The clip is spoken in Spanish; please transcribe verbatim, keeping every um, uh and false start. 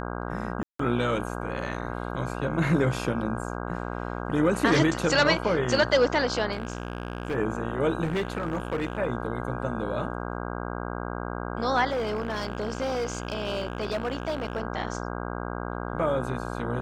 Yo no leo este... ¿Cómo se llama? Leo shonens. Pero igual si ah, les voy a echar solo un ojo me, y... Solo te gustan los shonens. Sí, sí, igual les voy a echar un ojo ahorita y te voy contando, ¿va? No, dale de una. Entonces, eh, te llamo ahorita y me cuentas. Va, sí, sí, sí, voy a